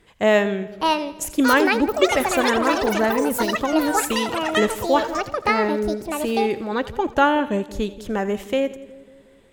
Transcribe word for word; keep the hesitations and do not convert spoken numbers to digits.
Euh, euh, ce qui m'aide beaucoup, beaucoup personnellement pour gérer mes symptômes, c'est le froid. Euh, c'est mon acupuncteur euh, qui, qui m'avait fait